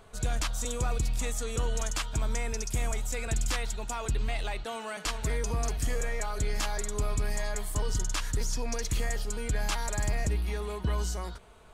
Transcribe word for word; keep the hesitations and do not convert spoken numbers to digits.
Seen you out with your kids, so you old one. And my man in the can while you taking out the trash, you gon' pop with the mat like don't run. Gave up here, they all get how you ever had a foursome. It's too much cash for me to hide, I had to get a little bro some.